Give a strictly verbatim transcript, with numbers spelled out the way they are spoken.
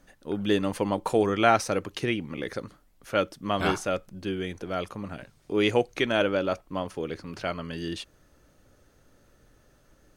och bli någon form av korrläsare på krim liksom. För att man ja. visar att du är inte välkommen här. Och i hockeyn är det väl att man får liksom träna med J